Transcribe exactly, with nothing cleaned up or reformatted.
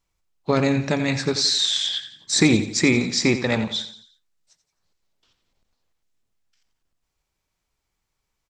Cuarenta mesas. Sí, sí, sí, tenemos.